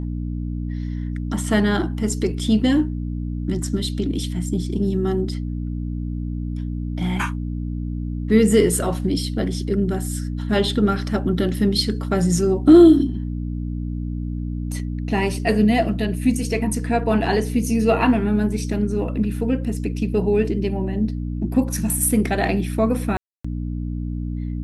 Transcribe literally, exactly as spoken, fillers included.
aus seiner Perspektive, wenn zum Beispiel, ich weiß nicht, irgendjemand äh, böse ist auf mich, weil ich irgendwas falsch gemacht habe und dann für mich quasi so oh, gleich, also ne, und dann fühlt sich der ganze Körper und alles fühlt sich so an und wenn man sich dann so in die Vogelperspektive holt in dem Moment und guckt, was ist denn gerade eigentlich vorgefallen,